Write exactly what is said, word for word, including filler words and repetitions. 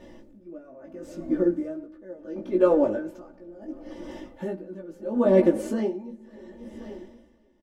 Well, I guess you heard me on the prayer link. You know what I was talking like. And there was no way I could sing.